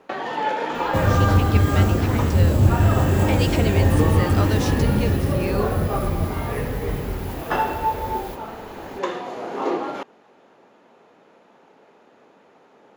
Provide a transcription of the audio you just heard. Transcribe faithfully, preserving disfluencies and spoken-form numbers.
She can't give many kinds of any kind of instances, although she did give a few.